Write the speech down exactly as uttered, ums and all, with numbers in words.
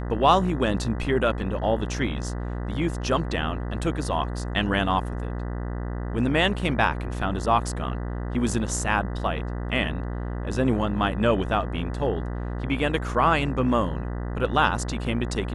But while he went and peered up into all the trees, the youth jumped down and took his ox and ran off with it. When the man came back and found his ox gone, he was in a sad plight, and, as anyone might know without being told, he began to cry and bemoan, but at last he came to take